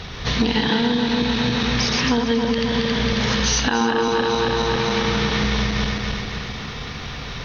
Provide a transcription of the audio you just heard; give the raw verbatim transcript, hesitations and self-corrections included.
Yeah, so, so